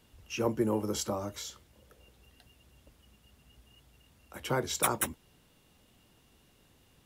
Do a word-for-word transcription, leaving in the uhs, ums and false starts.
jumping over the stalks. I tried to stop him.